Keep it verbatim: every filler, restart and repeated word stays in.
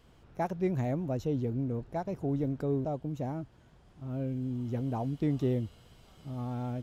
Các cái tuyến hẻm và xây dựng được các cái khu dân cư, ta cũng sẽ uh, vận động tuyên truyền uh,